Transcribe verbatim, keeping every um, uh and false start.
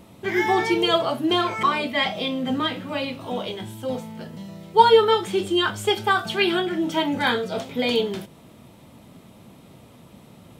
one hundred forty mil of milk either in the microwave or in a saucepan. While your milk's heating up, sift out three hundred ten grams of plain.